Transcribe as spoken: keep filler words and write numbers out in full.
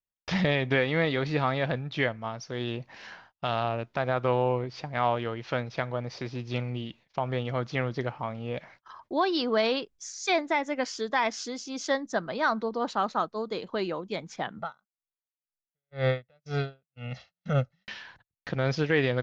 对对，因为游戏行业很卷嘛，所以呃，大家都想要有一份相关的实习经历，方便以后进入这个行业。我以为现在这个时代，实习生怎么样，多多少少都得会有点钱吧。对，但是嗯，可能是瑞典的